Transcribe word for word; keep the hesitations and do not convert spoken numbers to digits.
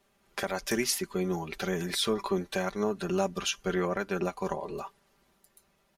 Caratteristico è inoltre il solco interno del labbro superiore della corolla.